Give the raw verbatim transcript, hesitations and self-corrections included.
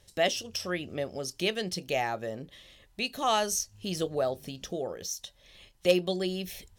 Special treatment was given to Gavin because he's a wealthy tourist. They believe